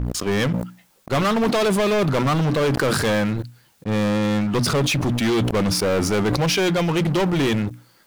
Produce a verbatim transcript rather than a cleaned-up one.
עשרים. גם לנו מותר לבלות, גם לנו מותר להתקרחן, לא צריך להיות שיפוטיות בנושא הזה, וכמו שגם ריק דובלין